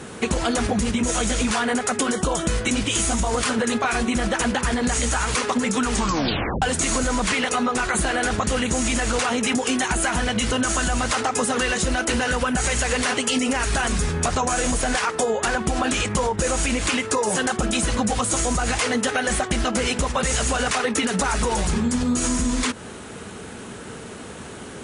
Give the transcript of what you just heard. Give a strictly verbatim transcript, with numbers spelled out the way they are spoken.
Ikaw alam kung hindi mo kayang iwanan na katulad ko. Tinitiis ang bawat sandaling parang dinadaan-daanan lang kita ang utak may gulong-gulong. Alas di ko na mabilang ang mga kasalanan patuloy kong ginagawa. Hindi mo inaasahan na dito na pala matatapos ang relasyon natin dalawa na kay tagal nating iningatan. Patawarin mo sana ako, alam kong mali ito pero pinipilit ko. Sana pag-isip ko bukas ang umaga ay nandiyan ka lang sa kitabi. Ikaw pa rin at wala pa rin pinagbago. mm.